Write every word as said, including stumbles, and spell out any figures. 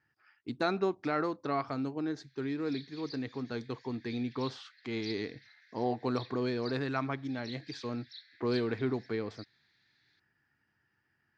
Y tanto, claro, trabajando con el sector hidroeléctrico tenés contactos con técnicos que, o con los proveedores de las maquinarias que son proveedores europeos.